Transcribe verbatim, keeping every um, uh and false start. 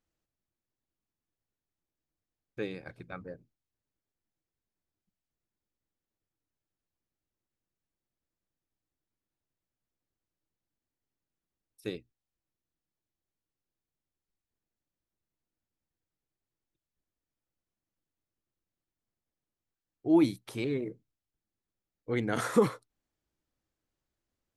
Sí, aquí también. Sí, uy, ¿qué? Uy, no.